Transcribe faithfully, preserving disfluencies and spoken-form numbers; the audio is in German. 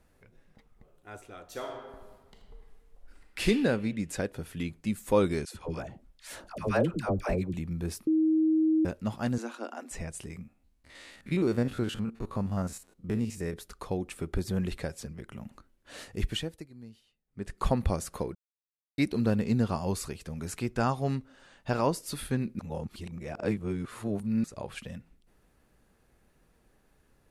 Alles klar, ciao. Kinder, wie die Zeit verfliegt, die Folge ist vorbei. Aber weil du dabei geblieben bist, noch eine Sache ans Herz legen. Wie du eventuell schon mitbekommen hast, bin ich selbst Coach für Persönlichkeitsentwicklung. Ich beschäftige mich mit Kompass-Coaching. Es geht um deine innere Ausrichtung. Es geht darum, herauszufinden, warum aufstehen.